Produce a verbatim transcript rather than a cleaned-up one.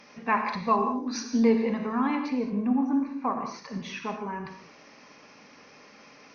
backed voles live in a variety of northern forest and shrubland.